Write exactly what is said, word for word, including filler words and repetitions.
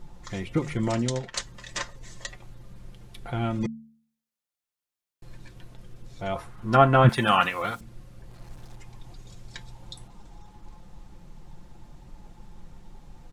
a instruction manual and well, nine ninety-nine it were.